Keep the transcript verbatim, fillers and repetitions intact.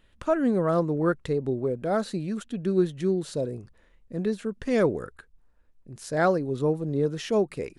puttering around the work table where Darcy used to do his jewel setting and his repair work, and Sally was over near the showcase.